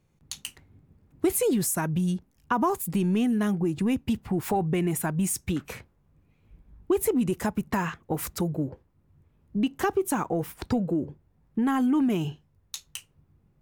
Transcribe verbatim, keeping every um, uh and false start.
Wetin you sabi about the main language wey people for Benin sabi speak? Wetin be the capital of Togo? The capital of Togo na Lomé.